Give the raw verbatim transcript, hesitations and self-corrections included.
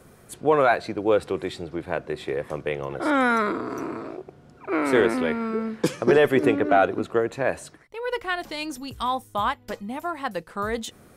It's one of actually the worst auditions we've had this year, if I'm being honest. Mm. Seriously. I mean, everything about it was grotesque. They were the kind of things we all thought, but never had the courage